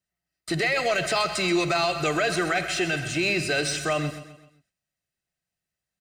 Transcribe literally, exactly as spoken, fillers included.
Today I want to talk to you about the resurrection of Jesus from